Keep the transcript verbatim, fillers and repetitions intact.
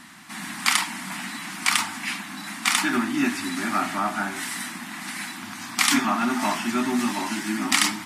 这种液体没法抓拍，最好还能保持一个动作保持几秒钟。